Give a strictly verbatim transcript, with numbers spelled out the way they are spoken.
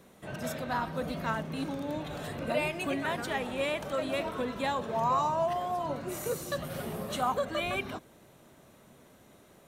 जिसको मैं आपको दिखाती हूँ। खुलना चाहिए तो ये खुल गया। Wow chocolate